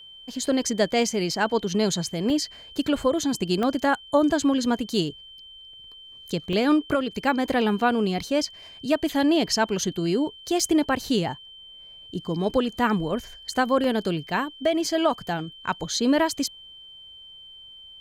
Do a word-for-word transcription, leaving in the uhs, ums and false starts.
Τουλάχιστον εξήντα τέσσερις από τους νέους ασθενείς κυκλοφορούσαν στην κοινότητα όντας μολυσματικοί. Και πλέον προληπτικά μέτρα λαμβάνουν οι αρχές για πιθανή εξάπλωση του ιού και στην επαρχία. Η κομμόπολη Tamworth στα βορειοανατολικά μπαίνει σε lockdown από σήμερα στις